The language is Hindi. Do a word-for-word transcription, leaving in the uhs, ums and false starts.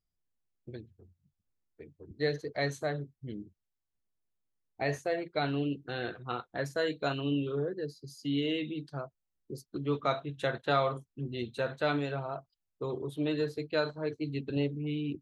बिल्कुल बिल्कुल, जैसे ऐसा ही हम्म, ऐसा ही कानून अ, हाँ ऐसा ही कानून जो है जैसे सीए भी था, इसको जो काफी चर्चा और जी चर्चा में रहा। तो उसमें जैसे क्या था कि जितने भी